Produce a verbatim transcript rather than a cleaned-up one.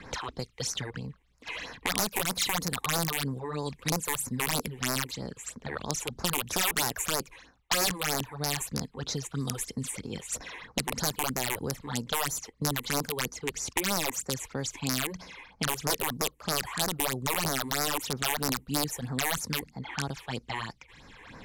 topic disturbing. Now, our connection to the online world brings us many advantages. There are also plenty of drawbacks, like online harassment, which is the most insidious. We've been talking about it with my guest, Nina Jankowicz, who experienced this firsthand and has written a book called How to Be a Woman Online, Surviving Abuse and Harassment, and How to Fight Back.